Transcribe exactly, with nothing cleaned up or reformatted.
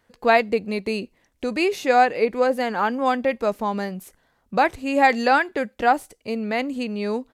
quiet dignity. To be sure, it was an unwanted performance, but he had learned to trust in men he knew